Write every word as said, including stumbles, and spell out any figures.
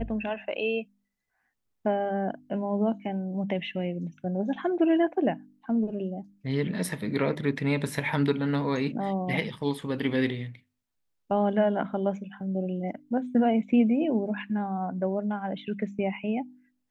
ومش عارفة ايه. فالموضوع كان متعب شوية بالنسبة لنا، بس الحمد لله طلع الحمد لله. هي للأسف إجراءات روتينية، بس الحمد لله إن هو إيه لحق اه يخلصوا بدري بدري يعني. اه لا لا خلص الحمد لله. بس بقى يا سيدي، ورحنا دورنا على شركة سياحية.